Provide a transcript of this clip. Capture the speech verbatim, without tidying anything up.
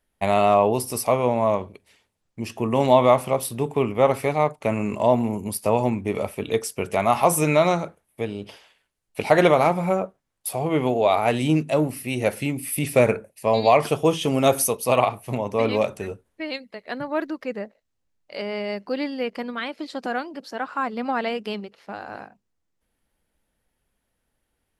يعني انا وسط اصحابي هما مش كلهم اه بيعرفوا يلعبوا سودوكو، اللي بيعرف يلعب كان اه مستواهم بيبقى في الاكسبرت. يعني انا حظي ان انا في ال... في الحاجه اللي بلعبها صحابي بيبقوا عاليين قوي فيها، في في فرق، فما مم. بعرفش اخش منافسه بصراحه في موضوع الوقت فهمتك ده. فهمتك انا برضو كده. آه كل اللي كانوا معايا في الشطرنج بصراحة علموا عليا جامد، ف